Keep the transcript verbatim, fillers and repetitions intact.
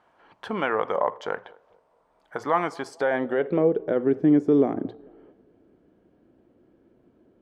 to mirror the object. As long as you stay in grid mode, everything is aligned.